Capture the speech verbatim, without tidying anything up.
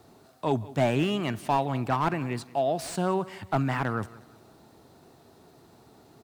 obeying and following God, and it is also a matter of